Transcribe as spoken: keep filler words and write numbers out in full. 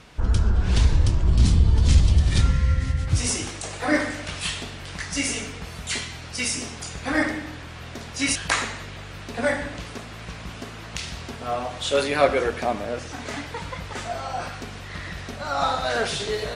Cece, come here. Cece, Cece, come here. Cece, come here. Well, shows you how good her cum is. uh, oh, there she is.